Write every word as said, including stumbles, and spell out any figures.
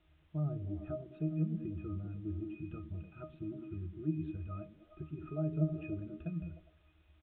"Why, you cannot say anything to a man with which he does not absolutely agree," said I, "but he flies up at you in a temper."